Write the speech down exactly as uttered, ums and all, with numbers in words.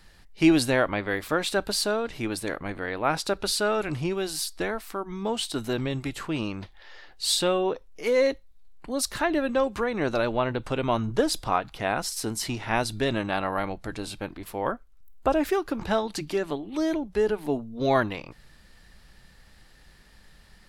He was there at my very first episode, he was there at my very last episode, and he was there for most of them in between. So it was kind of a no-brainer that I wanted to put him on this podcast, since he has been a NaNoWriMo participant before. But I feel compelled to give a little bit of a warning.